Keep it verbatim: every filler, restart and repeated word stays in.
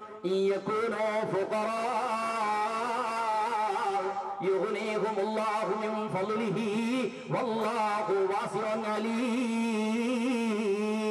يكونوا فقراء يغنيهم الله من فضله والله واسع عليم.